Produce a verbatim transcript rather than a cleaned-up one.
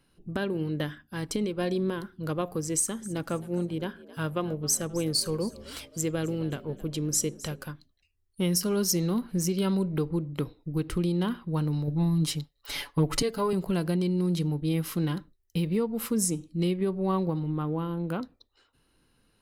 balunda ate ne balima nga bakozesa nakavundira ava mu busa bw'ensolo ze balunda okugimusa ettaka. Ensolo zino zirya muddo buddo gwe tulina wano mu bungi. Okuteekawo enkolagana ennungi mu byenfuna, ebyobufuzi n'ebyobuwangwa mu mawanga